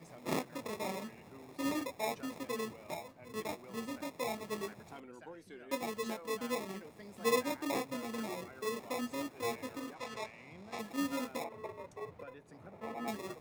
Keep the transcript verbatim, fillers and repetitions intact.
Time in a recording studio. So, uh, you know, things like that. But it's incredible.